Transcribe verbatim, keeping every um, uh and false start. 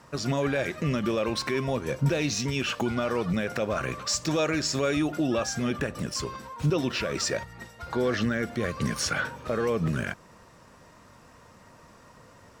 Размаўляй на беларускай мове, дай зніжку на родныя тавары, ствары сваю уласную пятніцу. Далучайся. Кожная пятніца родная.